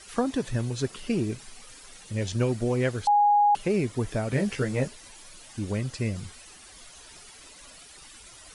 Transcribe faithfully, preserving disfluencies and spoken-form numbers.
In front of him was a cave, and as no boy ever saw a cave without entering it, he went in.